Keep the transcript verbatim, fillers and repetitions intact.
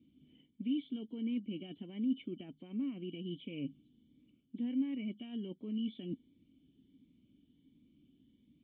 વીસ લોકોને ભેગા થવાની છૂટ આપવામાં આવી રહી છે. ઘરમાં રહેતા લોકોની સંખ્યા